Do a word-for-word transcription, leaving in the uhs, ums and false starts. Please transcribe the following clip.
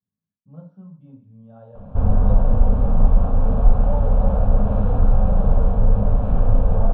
Nasıl bir dünyaya